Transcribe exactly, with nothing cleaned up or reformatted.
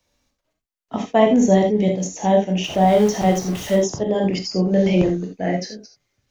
Auf beiden Seiten wird das Tal von steilen, teils mit Felsbändern durchzogenen Hängen begleitet.